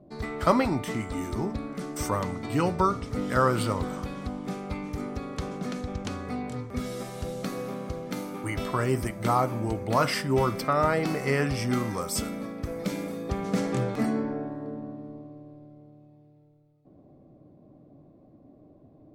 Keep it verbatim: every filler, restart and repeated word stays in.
Coming to you from Gilbert, Arizona. We pray that God will bless your time as you listen.